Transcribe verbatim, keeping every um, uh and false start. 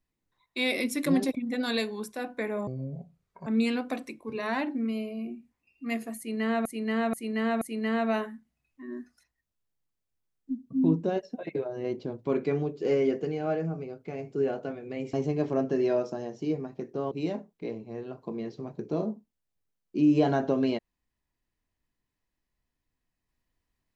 Eh, sé que a mucha gente no le gusta, pero a mí en lo particular me, me fascinaba, fascinaba, fascinaba, fascinaba. Ah, ujú. Justo a eso iba, de hecho, porque much- eh, yo he tenido varios amigos que han estudiado también medicina, dicen que fueron tediosas y así, es más que todo biología, que es en los comienzos más que todo, y anatomía.